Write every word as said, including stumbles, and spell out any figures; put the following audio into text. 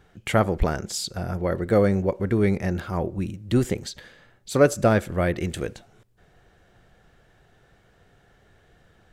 travel plans, uh, where we're going, what we're doing, and how we do things. So let's dive right into it.